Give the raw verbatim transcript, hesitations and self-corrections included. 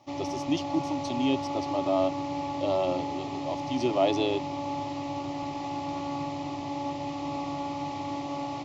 dass das nicht gut funktioniert, dass man da äh, auf diese Weise